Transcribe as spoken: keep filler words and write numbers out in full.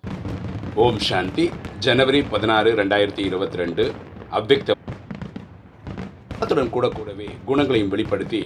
ஓம் சாந்தி. ஜனவரி பதினாறு ரெண்டாயிரத்தி இருபத்தி ரெண்டு. அவ்யக்த கூட கூடவே குணங்களையும் வெளிப்படுத்தி